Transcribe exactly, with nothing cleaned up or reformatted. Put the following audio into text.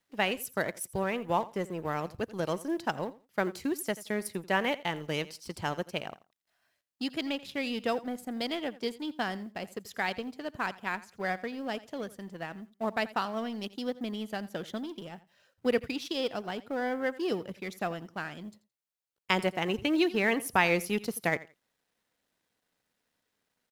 Advice for exploring Walt Disney World with littles in tow from two sisters who've done it and lived to tell the tale. You can make sure you don't miss a minute of Disney fun by subscribing to the podcast wherever you like to listen to them, or by following Mickey with Minnie's on social media. Would appreciate a like or a review if you're so inclined. And if anything you hear inspires you to start